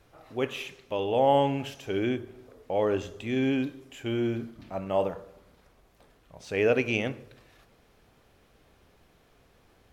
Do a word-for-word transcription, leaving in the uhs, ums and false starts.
which belongs to or is due to another. I'll say that again.